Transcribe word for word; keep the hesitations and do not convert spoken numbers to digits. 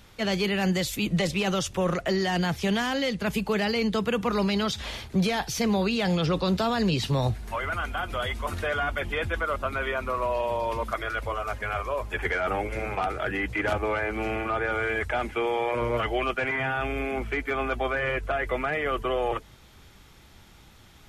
De ayer eran desvi- desviados por la Nacional, el tráfico era lento, pero por lo menos ya se movían, nos lo contaba él mismo. O iban andando, ahí corté la A P siete, pero están desviando los, los camiones por la Nacional dos. Y se quedaron mal, allí tirados en un área de descanso. Algunos tenían un sitio donde poder estar y comer y otros...